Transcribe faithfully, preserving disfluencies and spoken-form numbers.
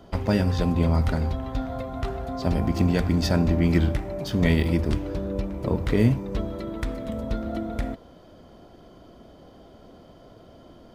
apa yang sedang dia makan, sampai bikin dia pingsan di pinggir sungai gitu. Oke.